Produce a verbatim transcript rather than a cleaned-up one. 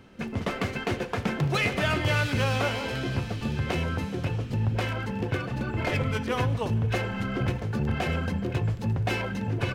Way down yonder in the jungle,